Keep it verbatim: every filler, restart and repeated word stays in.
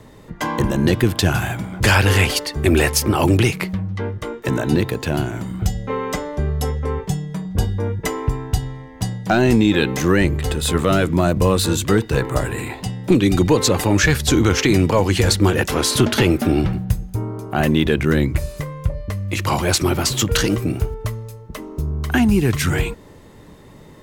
In the nick of time. Gerade recht, im letzten Augenblick. In the nick of time. I need a drink to survive my boss's birthday party. Um den Geburtstag vom Chef zu überstehen, brauche ich erstmal etwas zu trinken. I need a drink. Ich brauche erstmal was zu trinken. I need a drink.